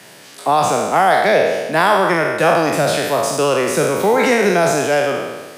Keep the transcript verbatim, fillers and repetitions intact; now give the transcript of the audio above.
Awesome. All right, good. Now we're going to doubly test your flexibility. So before we get into the message, I have a